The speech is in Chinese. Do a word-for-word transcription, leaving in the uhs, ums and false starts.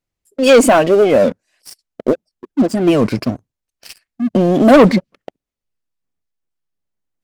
叶晓这个人，我好像没有这种，嗯，没有这。